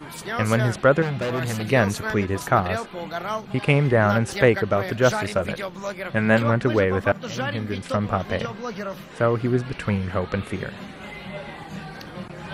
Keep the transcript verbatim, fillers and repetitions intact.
And when his brother invited him again to plead his cause, he came down and spake about the justice of it, and then went away without any hindrance from Popeye. So he was between hope and fear.